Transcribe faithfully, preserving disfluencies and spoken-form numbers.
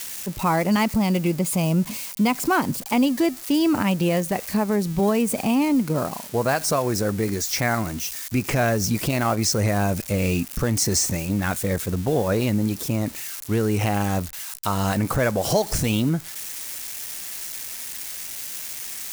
apart, and I plan to do the same next month. Any good theme ideas that covers boys and girls? Well, that's always our biggest challenge, because you can't obviously have a princess theme, not fair for the boy, and then you can't really have uh, an Incredible Hulk theme.